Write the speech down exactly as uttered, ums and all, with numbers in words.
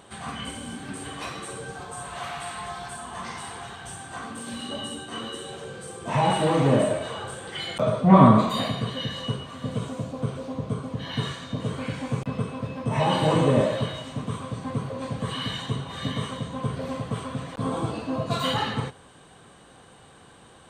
Halfway there. One. Halfway there.